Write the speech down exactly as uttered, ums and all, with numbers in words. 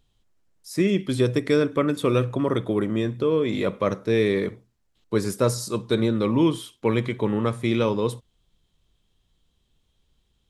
Sí, pues ya te queda el panel solar como recubrimiento y aparte, pues estás obteniendo luz. Ponle que con una fila o dos